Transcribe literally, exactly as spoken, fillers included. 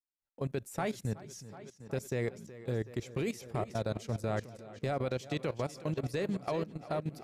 und bezeichnet, dass der äh, Gesprächspartner dann schon sagt, ja, aber da steht doch was, und im selben Abend